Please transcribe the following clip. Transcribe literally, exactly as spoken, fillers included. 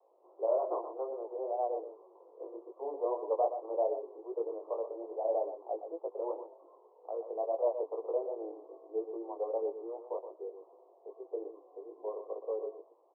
La verdad no, creo que me quería ganar el, el veintipunto, aunque capaz no era el circuito que mejor tenía que caer al, al sexto, pero bueno, a veces la carrera se sorprende y, y hoy pudimos lograr el triunfo, así que estoy feliz, feliz por, por todo el equipo.